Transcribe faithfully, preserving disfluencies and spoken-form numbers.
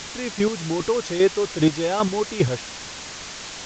Centrifuge મોટો છે તો ત્રિજ્યા મોટી હશે.